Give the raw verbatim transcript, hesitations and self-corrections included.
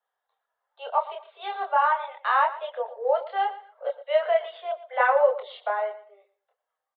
Die Offiziere waren in adlige rote und bürgerliche blaue gespalten.